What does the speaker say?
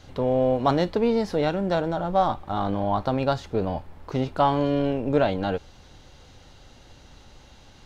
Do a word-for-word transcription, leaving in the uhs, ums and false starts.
とまあ、ネットビジネスをやるんであるならばあの熱海合宿のくじかんぐらいになる